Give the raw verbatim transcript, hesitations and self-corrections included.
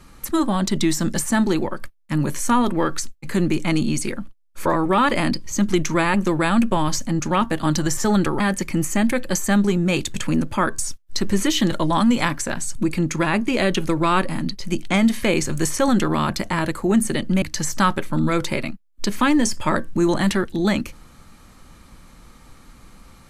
Let's move on to do some assembly work, and with SolidWorks, it couldn't be any easier. For our rod end, simply drag the round boss and drop it onto the cylinder. It adds a concentric assembly mate between the parts. To position it along the axis, we can drag the edge of the rod end to the end face of the cylinder rod to add a coincident mate to stop it from rotating. To find this part, we will enter link